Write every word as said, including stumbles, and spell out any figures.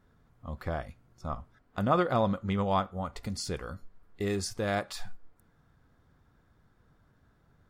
Okay, so another element we might want to consider is that